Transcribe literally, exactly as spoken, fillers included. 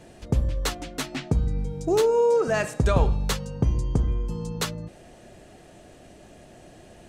Woo, that's dope.